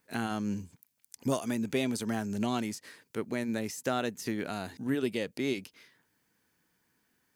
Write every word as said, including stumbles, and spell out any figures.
Um, well, I mean, the band was around in the nineties, but when they started to uh, really get big,